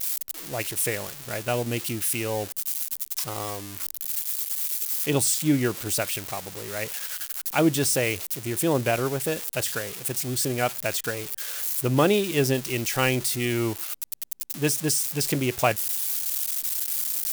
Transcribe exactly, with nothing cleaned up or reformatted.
like you're failing, right? That'll make you feel, um, it'll skew your perception probably, right? I would just say, if you're feeling better with it, that's great. If it's loosening up, that's great. The money isn't in trying to, this, this, this can be applied.